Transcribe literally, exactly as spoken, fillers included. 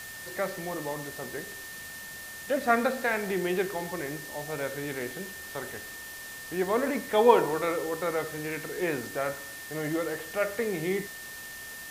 Discuss more about the subject. Let's understand the major components of a refrigeration circuit. We have already covered what a, what a refrigerator is, that you know you are extracting heat